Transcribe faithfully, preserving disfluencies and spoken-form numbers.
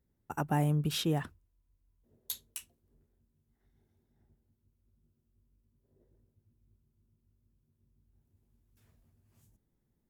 a bayan bishiya.